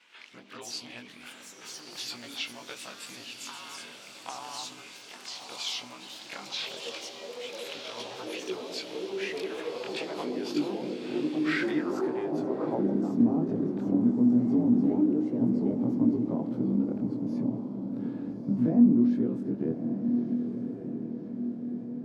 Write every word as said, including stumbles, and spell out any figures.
Mit bloßen Händen. Das ist zumindest schon mal besser als nichts. Ähm, das ist schon mal nicht ganz schlecht. Es gibt auch noch viele Optionen. Telefonierst um schweres Gerät zu bekommen. Smarte Elektronik und Sensoren zu haben. So was man so braucht für so eine Rettungsmission. Wenn du schweres Gerät